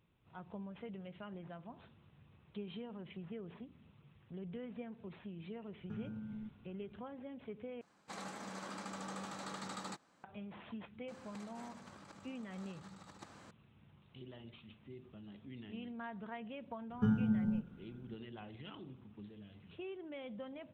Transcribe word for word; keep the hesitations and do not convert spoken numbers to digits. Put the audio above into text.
a commencé de me faire les avances, que j'ai refusé aussi. Le deuxième aussi, j'ai refusé. Et le troisième, c'était insister pendant une année. Il a insisté pendant une année. Il m'a dragué pendant une année. Et il vous donnait l'argent ou vous proposait l'argent? Il me donnait